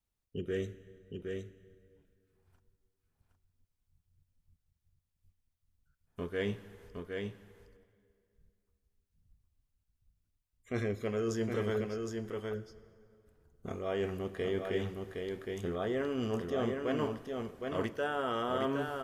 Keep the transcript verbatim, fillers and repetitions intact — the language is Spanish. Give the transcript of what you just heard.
Ok, ok, ok, ok. Con eso siempre juegas. Con eso siempre juegas. Al Bayern, ok, Al ok, Bayern, ok, ok. El Bayern, último, bueno, último, bueno, ahorita, ahorita